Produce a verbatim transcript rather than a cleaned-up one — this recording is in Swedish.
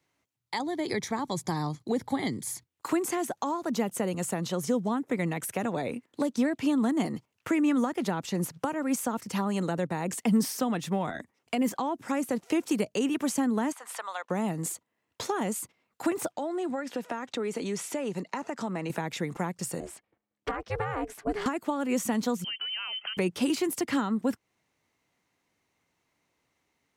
Elevate your travel style with Quince. Quince has all the jet-setting essentials you'll want for your next getaway, like European linen, premium luggage options, buttery soft Italian leather bags, and so much more. And is all priced at fifty to eighty percent less than similar brands. Plus, Quince only works with factories that use safe and ethical manufacturing practices. Pack your bags with high-quality essentials. Vacations to come with